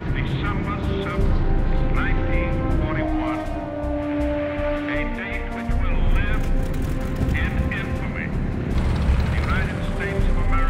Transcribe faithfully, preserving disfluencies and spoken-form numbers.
December seventh, nineteen forty-one, a date which will live in infamy. The United States of America